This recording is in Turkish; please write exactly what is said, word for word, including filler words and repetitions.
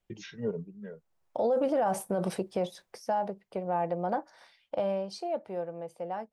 düşünüyorum, bilmiyorum. Olabilir aslında bu fikir. Güzel bir fikir verdin bana. Ee, şey yapıyorum mesela.